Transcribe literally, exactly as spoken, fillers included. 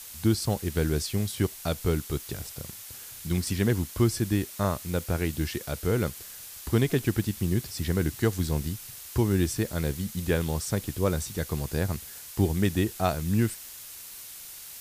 deux cents évaluations sur Apple Podcast. Donc si jamais vous possédez un appareil de chez Apple, prenez quelques petites minutes, si jamais le cœur vous en dit, pour me laisser un avis, idéalement cinq étoiles ainsi qu'un commentaire, pour m'aider à mieux